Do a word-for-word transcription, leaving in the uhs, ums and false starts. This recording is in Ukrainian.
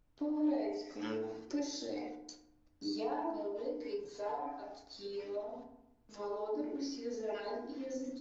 По-грецькому пише: «Я великий цар Аттіла, володар усіх земель і язиків».